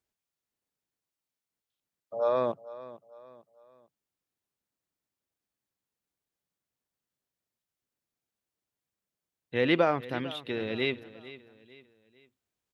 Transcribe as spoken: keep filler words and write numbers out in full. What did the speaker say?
آه. هي ليه بقى ما بتعملش كده؟ هي ليه بت...